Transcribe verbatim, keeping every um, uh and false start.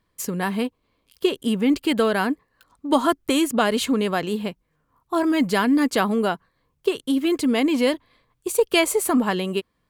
سنا ہے کہ ایونٹ کے دوران بہت تیز بارش ہونے والی ہے اور میں جاننا چاہوں گا کہ ایونٹ مینیجر اسے کیسے سنبھالیں گے۔